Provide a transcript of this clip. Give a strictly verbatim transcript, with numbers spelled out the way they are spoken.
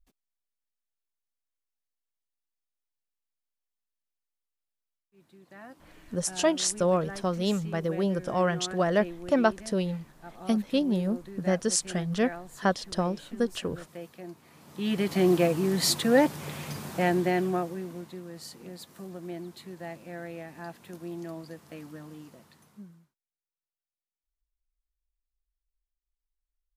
The strange story told him by the winged orange dweller came back to him, and he knew that the stranger had told the truth. They can eat it and get used to it, and then what we will do is, is pull them into that area after we know that they will eat it.